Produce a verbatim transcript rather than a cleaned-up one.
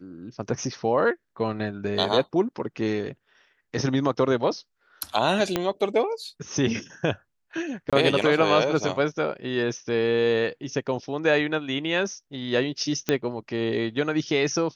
el Fantastic Four con el de Ajá. Deadpool, porque es el mismo actor de voz. Ah, ¿es el mismo actor de voz? Sí, como que Eh, no yo no tuvieron más sabía eso. presupuesto y este y se confunde, hay unas líneas y hay un chiste como que yo no dije eso,